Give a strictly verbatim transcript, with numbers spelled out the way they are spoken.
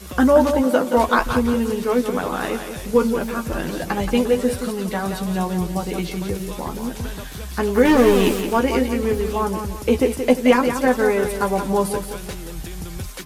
And all the things that brought actual meaning and joy to my life wouldn't have happened. And I think this is coming down to knowing what it is you really want. And really, what it is you really want, if, it's, if the answer ever is, I want more success,